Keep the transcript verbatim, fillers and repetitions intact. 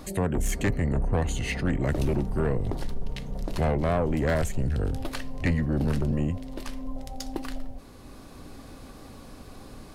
started skipping across the street like a little girl, while loudly asking her, "Do you remember me?"